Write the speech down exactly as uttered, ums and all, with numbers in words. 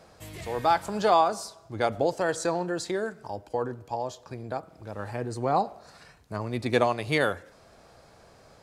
So we're back from Jaws. We got both our cylinders here, all ported, polished, cleaned up. We got our head as well. Now we need to get on to here.